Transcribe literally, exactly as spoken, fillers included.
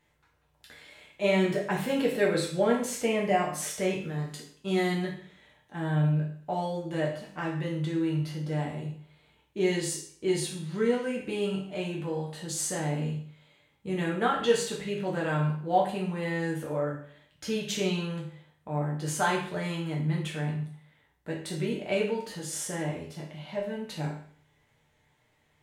And I think if there was one standout statement in um, all that I've been doing today, is, is really being able to say, you know, not just to people that I'm walking with or teaching or discipling and mentoring, but to be able to say to heaven, to